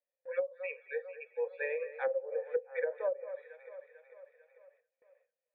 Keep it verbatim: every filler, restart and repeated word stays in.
Son simples y poseen árboles respiratorios.